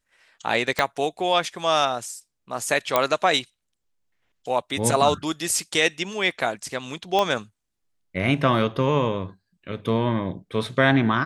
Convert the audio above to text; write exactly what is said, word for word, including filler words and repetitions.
Aí daqui a pouco, acho que umas, umas sete horas dá pra ir. Pô, a pizza lá, o Opa. Du disse que é de moer, cara. Disse que é muito boa mesmo. É, então, eu tô, eu tô, tô super animado.